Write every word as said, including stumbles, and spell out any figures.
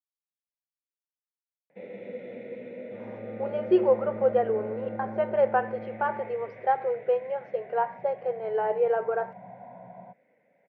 Un esiguo gruppo di alunni ha sempre partecipato e dimostrato impegno sia in classe che nella rielaborazione